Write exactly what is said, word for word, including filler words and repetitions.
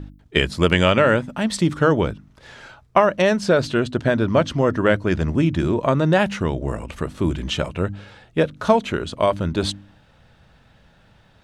It's Living on Earth. I'm Steve Curwood. Our ancestors depended much more directly than we do on the natural world for food and shelter, yet cultures often dis-